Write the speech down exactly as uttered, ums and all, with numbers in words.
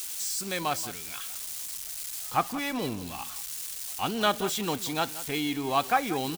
進めまするが、角右衛門はあんな年の違っている若い女